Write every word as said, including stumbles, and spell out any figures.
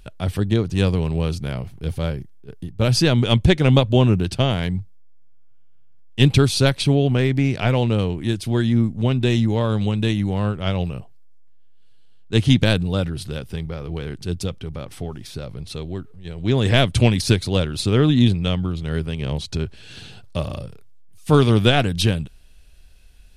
I forget what the other one was now. If I, but I see I'm I'm picking them up one at a time. Intersexual, maybe, I don't know. It's where you one day you are and one day you aren't. I don't know. They keep adding letters to that thing, by the way. It's, it's up to about forty-seven. So we're, you know, we only have twenty-six letters. So they're using numbers and everything else to uh, further that agenda.